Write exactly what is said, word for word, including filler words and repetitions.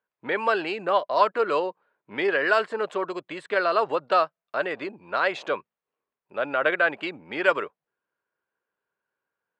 మిమ్మల్ని నా ఆటోలో మీరెళ్ళాల్సిన చోటుకు తీసుకెళ్ళాలా వద్దా అనేది నా ఇష్టం. నన్నడగడానికి మీరెవరు?